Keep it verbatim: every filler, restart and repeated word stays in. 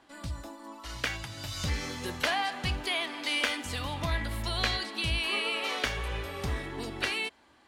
The perfect ending to a wonderful